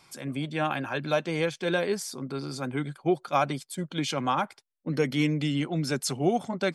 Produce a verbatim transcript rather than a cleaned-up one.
dass Nvidia ein Halbleiterhersteller ist und das ist ein hoch- hochgradig zyklischer Markt. Und da gehen die Umsätze hoch und da